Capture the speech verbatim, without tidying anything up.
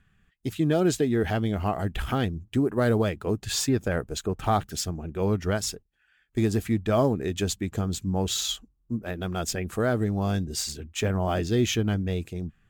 If you notice that you're having a hard time, do it right away. Go to see a therapist. Go talk to someone. Go address it. Because if you don't, it just becomes most, and I'm not saying for everyone, this is a generalization I'm making,